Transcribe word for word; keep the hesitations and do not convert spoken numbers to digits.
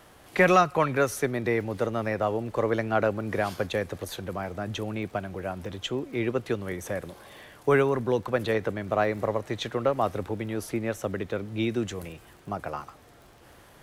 കേരള കോൺഗ്രസ് എമ്മിന്റെ മുതിർന്ന നേതാവും കുറവിലങ്ങാട് മുൻ ഗ്രാമപഞ്ചായത്ത് പ്രസിഡന്റുമായിരുന്ന ജോണി പനങ്കുഴ അന്തരിച്ചു. എഴുപത്തിയൊന്ന് വയസ്സായിരുന്നു. ഒഴവൂർ ബ്ലോക്ക് പഞ്ചായത്ത് മെമ്പറായും പ്രവർത്തിച്ചിട്ടുണ്ട്. Mathrubhumi news senior sub editor Geethu Johnny മകളാണ്.